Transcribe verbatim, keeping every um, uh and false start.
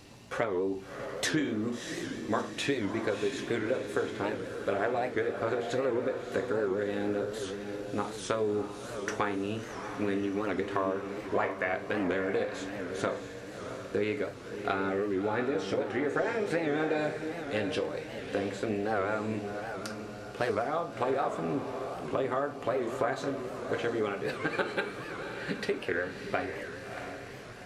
Pro two, Mark two, because they screwed it up the first time, but I like it because it's a little bit thicker and it's not so twangy. When you want a guitar like that, then there it is. So, there you go. Uh, rewind this, show it to your friends, and uh, enjoy. Thanks, and um, play loud, play often, play hard, play flaccid, whichever you want to do. Take care. Bye.